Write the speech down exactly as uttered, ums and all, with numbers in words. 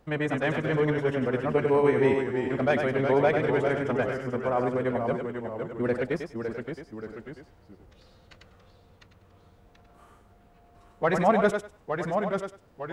Maybe sometimes it will go in reverse direction, but it's not going to go away. It will come back, so it will go back in reverse direction sometimes. So the power is going to come down. You would expect this. You would expect this. You would expect this. What is more interest? What is more interest? What is